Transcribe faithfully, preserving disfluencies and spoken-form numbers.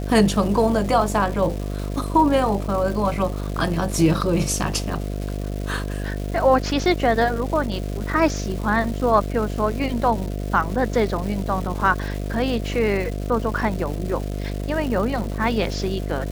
很成功的掉下肉。后面我朋友就跟我说啊，你要结合一下这样。对，我其实觉得，如果你不太喜欢做，譬如说运动房的这种运动的话，可以去做做看游泳，因为游泳它也是一个